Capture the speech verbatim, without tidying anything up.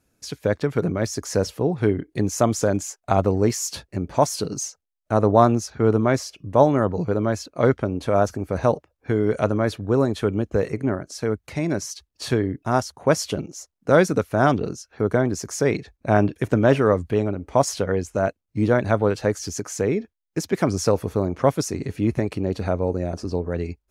effective, who are the most successful, who in some sense are the least imposters, are the ones who are the most vulnerable, who are the most open to asking for help, who are the most willing to admit their ignorance, who are keenest to ask questions. Those are the founders who are going to succeed. And if the measure of being an imposter is that you don't have what it takes to succeed, this becomes a self-fulfilling prophecy if you think you need to have all the answers already.